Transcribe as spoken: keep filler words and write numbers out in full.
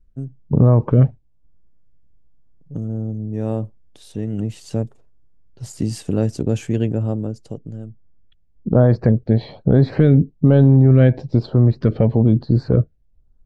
Ja, okay. Ähm, ja, deswegen ich sag, dass die es vielleicht sogar schwieriger haben als Tottenham. Nein, ich denke nicht. Ich finde, Man United ist für mich der Favorit dieses Jahr.